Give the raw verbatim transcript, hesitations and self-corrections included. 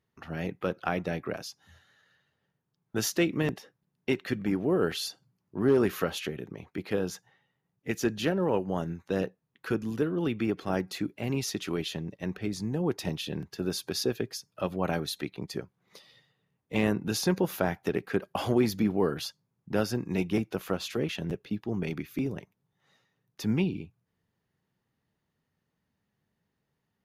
right? But I digress. The statement, "it could be worse," really frustrated me because it's a general one that could literally be applied to any situation and pays no attention to the specifics of what I was speaking to. And the simple fact that it could always be worse doesn't negate the frustration that people may be feeling. To me,